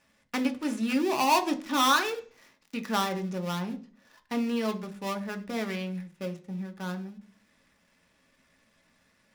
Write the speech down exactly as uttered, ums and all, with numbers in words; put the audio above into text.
"And it was you all the time?" she cried in delight. I kneeled before her, burying her face in her garments.